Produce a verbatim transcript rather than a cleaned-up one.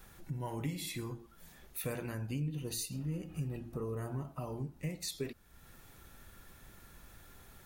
Mauricio Fernandini recibe en el programa a un experimento